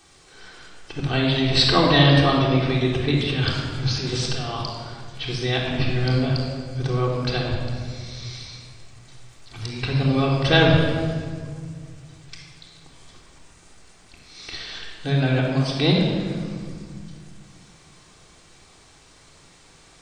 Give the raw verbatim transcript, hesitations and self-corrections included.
But basically, if you scroll down to underneath where you did the picture, you'll see the star, which was the app, if you remember, with the Welcome tab. And you click on the Welcome tab. Let it load up once again.